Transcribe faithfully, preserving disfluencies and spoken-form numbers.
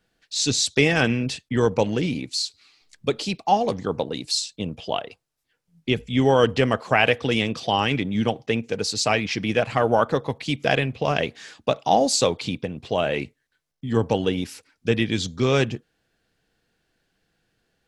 suspend your beliefs, but keep all of your beliefs in play. If you are democratically inclined and you don't think that a society should be that hierarchical, keep that in play, but also keep in play your belief that it is good